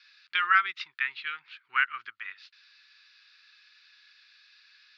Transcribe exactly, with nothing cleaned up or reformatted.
The rabbit's intentions were of the best.